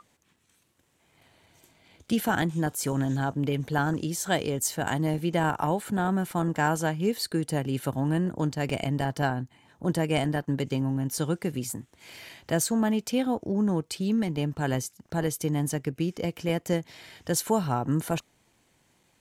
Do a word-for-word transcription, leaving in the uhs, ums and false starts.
Die Vereinten Nationen haben den Plan Israels für eine Wiederaufnahme von Gaza-Hilfsgüterlieferungen unter geänderter, unter geänderten Bedingungen zurückgewiesen. Das humanitäre UNO-Team in dem Paläst- Palästinensergebiet erklärte, das Vorhaben